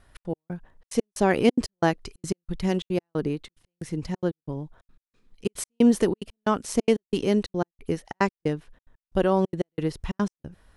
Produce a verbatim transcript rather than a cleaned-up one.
For, since our intellect is in potentiality to things intelligible, it seems that we cannot say that the intellect is active, but only that it is passive.